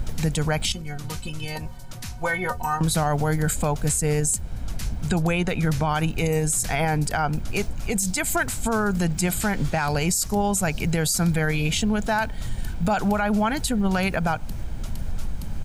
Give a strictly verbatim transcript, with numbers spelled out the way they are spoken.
the direction you're looking in, where your arms are, where your focus is, the way that your body is. And um, it, it's different for the different ballet schools. Like there's some variation with that. But what I wanted to relate about